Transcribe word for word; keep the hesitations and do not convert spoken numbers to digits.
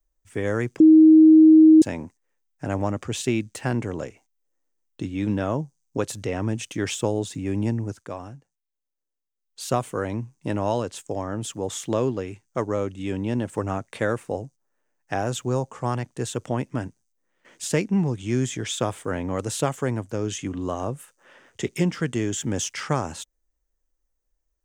very pausing, and I want to proceed tenderly. Do you know what's damaged your soul's union with God? Suffering in all its forms will slowly erode union if we're not careful, as will chronic disappointment. Satan will use your suffering or the suffering of those you love to introduce mistrust